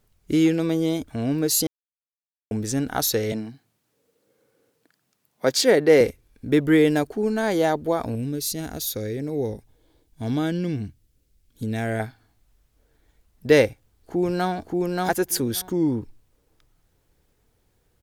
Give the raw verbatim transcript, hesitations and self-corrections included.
Eyinom nye nwomasua a asɔeɛ. Wɔkyerɛ dɛ bebree na kuw no ayɛ aboa nwomasua asɔeɛ no wɔ ɔman no mu nyinara. Dɛ kuw no kuw no atetew skuul.